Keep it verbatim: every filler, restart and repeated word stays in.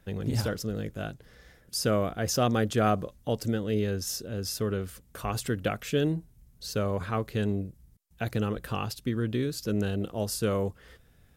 when you yeah. start something like that. So I saw my job ultimately as as sort of cost reduction. So how can economic cost be reduced? And then also